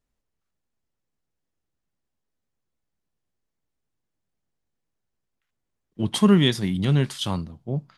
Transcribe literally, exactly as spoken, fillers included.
오 초를 위해서 이 년을 투자한다고?